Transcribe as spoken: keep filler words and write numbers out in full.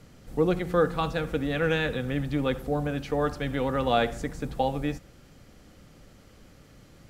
We're looking for content for the internet and maybe do like four minute shorts, maybe order like six to twelve of these.